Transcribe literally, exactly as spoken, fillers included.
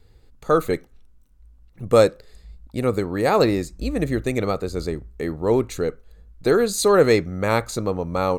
perfect. But, you know, the reality is, even if you're thinking about this as a, a road trip, there is sort of a maximum amount